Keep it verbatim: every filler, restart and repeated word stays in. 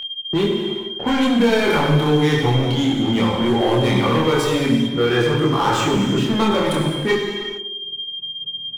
이 콜린벨 감독의 경기 운영 그리고 언행 여러 가지 면에서 좀 아쉬움, 실망감이 좀 꽤